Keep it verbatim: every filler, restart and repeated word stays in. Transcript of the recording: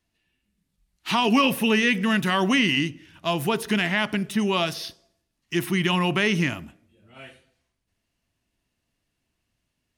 How willfully ignorant are we of what's going to happen to us if we don't obey him? Right.